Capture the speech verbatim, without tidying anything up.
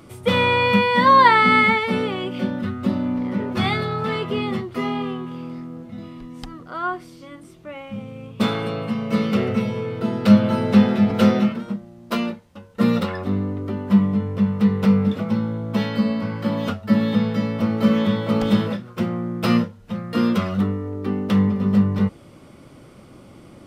Stay awake, and then we can drink some ocean spray.